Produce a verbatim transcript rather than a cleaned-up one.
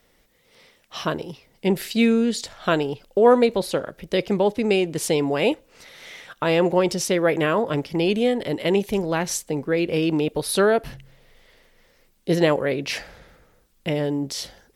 Honey, infused honey or maple syrup. They can both be made the same way. I am going to say right now, I'm Canadian, and anything less than grade A maple syrup is an outrage. And